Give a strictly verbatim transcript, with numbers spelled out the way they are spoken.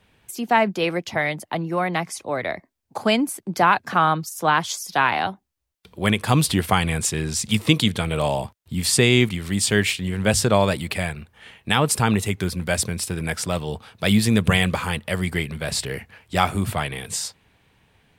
sixty-five day returns on your next order. Quince.com slash style. When it comes to your finances, you think you've done it all. You've saved, you've researched, and you've invested all that you can. Now it's time to take those investments to the next level by using the brand behind every great investor, Yahoo Finance.